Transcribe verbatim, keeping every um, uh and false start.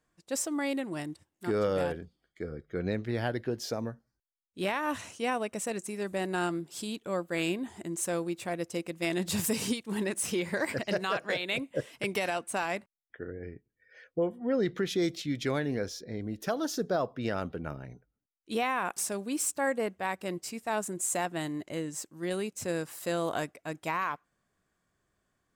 Just some rain and wind. Not good, too bad. good, good. And have you had a good summer? Yeah, yeah. Like I said, it's either been um, heat or rain. And so we try to take advantage of the heat when it's here and not raining and get outside. Great. Well, really appreciate you joining us, Amy. Tell us about Beyond Benign. Yeah, so we started back in two thousand seven is really to fill a, a gap